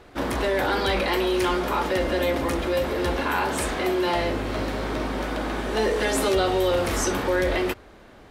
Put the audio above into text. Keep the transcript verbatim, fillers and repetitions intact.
They're unlike any nonprofit that I've worked with in the past in that there's the level of support and